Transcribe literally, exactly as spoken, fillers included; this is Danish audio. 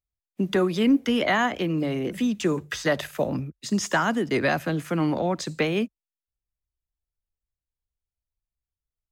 Douyin, det er en øh, videoplatform. Sådan startede det i hvert fald for nogle år tilbage.